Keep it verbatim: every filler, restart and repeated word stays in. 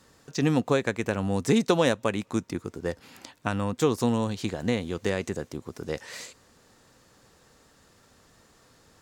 うちにも声かけたらもうぜひともやっぱり行くっていうことで、あのちょうどその日がね予定空いてたということで